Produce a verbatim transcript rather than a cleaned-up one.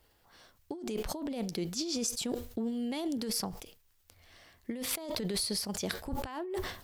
ou des problèmes de digestion ou même de santé. Le fait de se sentir coupable